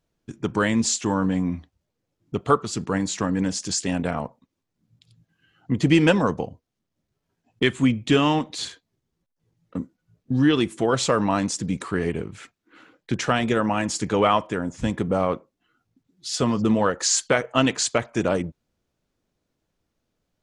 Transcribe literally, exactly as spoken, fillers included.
the brainstorming, the purpose of brainstorming is to stand out. I mean, to be memorable. If we don't really force our minds to be creative, to try and get our minds to go out there and think about some of the more expect, unexpected ideas